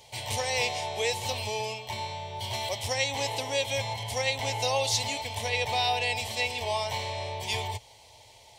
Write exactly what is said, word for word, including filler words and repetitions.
Pray with the moon, or pray with the river, pray with the ocean. You can pray about anything you want. You